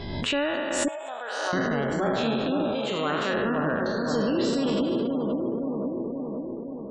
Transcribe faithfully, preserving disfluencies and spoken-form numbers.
Let you individualize your numbers. So you see